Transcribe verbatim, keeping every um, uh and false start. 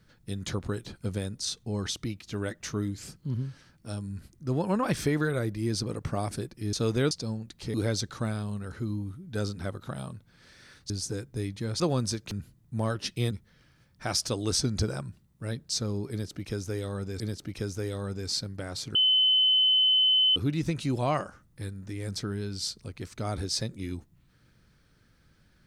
interpret events or speak direct truth. Mm-hmm. Um, the one, one of my favorite ideas about a prophet is, so they don't care who has a crown or who doesn't have a crown, is that they just, the ones that can march in has to listen to them, right? So, and it's because they are this, and it's because they are this ambassador. Who do you think you are? And the answer is, like, if God has sent you,